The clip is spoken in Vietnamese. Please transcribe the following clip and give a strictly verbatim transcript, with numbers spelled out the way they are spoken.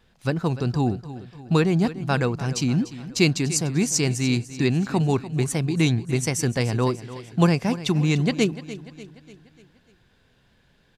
vẫn không tuân thủ. Mới đây nhất vào đầu tháng chín, trên chuyến xe buýt xê en giê tuyến không một bến xe Mỹ Đình, bến xe Sơn Tây Hà Nội, một hành khách trung niên nhất định